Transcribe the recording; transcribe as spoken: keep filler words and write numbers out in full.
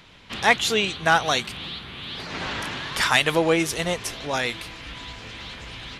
Actually, not like kind of a ways in it, like